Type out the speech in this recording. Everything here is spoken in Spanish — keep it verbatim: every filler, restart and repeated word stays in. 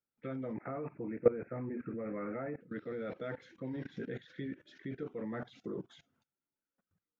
Random House publicó The Zombie Survival Guide: Recorded Attacks cómics escrito por Max Brooks.